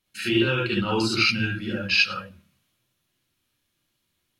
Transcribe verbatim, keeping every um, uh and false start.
Feder genauso schnell wie ein Stein.